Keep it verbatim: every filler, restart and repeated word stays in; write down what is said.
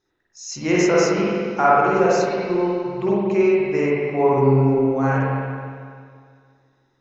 Si es así, habría sido duque de Cornualla.